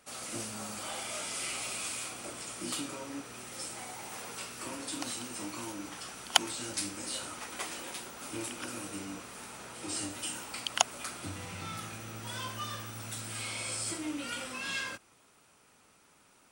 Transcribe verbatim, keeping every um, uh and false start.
已经講講咗這麼少嘅狀況，冇寫入面嘅查，我喺外邊冇寫唔見。